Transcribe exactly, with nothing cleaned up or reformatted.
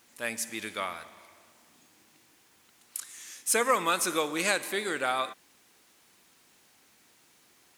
Thanks be to God. Several months ago, we had figured out